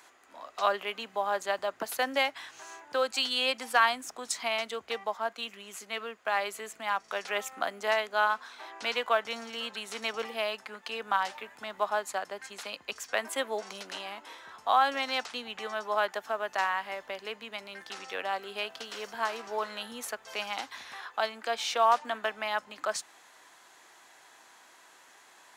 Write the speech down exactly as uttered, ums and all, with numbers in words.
Already बहुत ज़्यादा पसंद है। तो जी ये डिज़ाइंस कुछ हैं जो कि बहुत ही रीज़नेबल प्राइसेस में आपका ड्रेस बन जाएगा। मेरे अकॉर्डिंगली रीज़नेबल है, क्योंकि मार्केट में बहुत ज़्यादा चीज़ें एक्सपेंसिव हो गई हुई हैं। और मैंने अपनी वीडियो में बहुत दफ़ा बताया है, पहले भी मैंने इनकी वीडियो डाली है कि ये भाई बोल नहीं सकते हैं। और इनका शॉप नंबर मैं अपनी कस्ट